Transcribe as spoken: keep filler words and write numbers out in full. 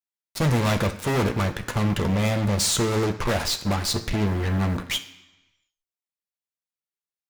something like a fort it might become to a man thus sorely pressed by superior numbers.